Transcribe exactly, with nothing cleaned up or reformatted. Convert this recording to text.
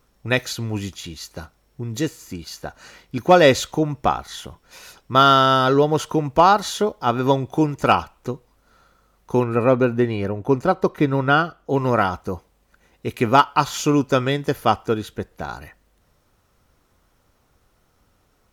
un ex musicista, un jazzista, il quale è scomparso, ma l'uomo scomparso aveva un contratto con Robert De Niro, un contratto che non ha onorato e che va assolutamente fatto rispettare.